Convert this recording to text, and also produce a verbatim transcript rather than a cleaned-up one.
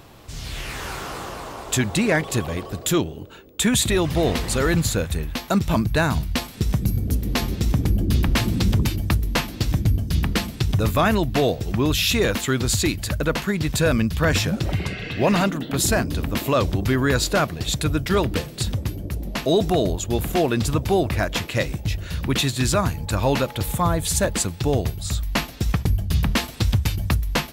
To deactivate the tool, two steel balls are inserted and pumped down. The vinyl ball will shear through the seat at a predetermined pressure. one hundred percent of the flow will be re-established to the drill bit. All balls will fall into the ball catcher cage, which is designed to hold up to five sets of balls.